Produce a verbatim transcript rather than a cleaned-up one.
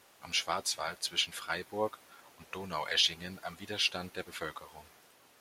Am Schwarzwald zwischen Freiburg und Donaueschingen am Widerstand der Bevölkerung.